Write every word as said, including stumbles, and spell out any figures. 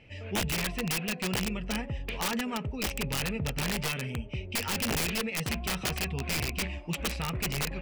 वो जहर से नेबुला क्यों नहीं मरता है? तो आज हम आपको इसके बारे में बताने जा रहे हैं कि आखिर नेबुला में ऐसी क्या खासियत होती है कि उस पर सांप के जहर का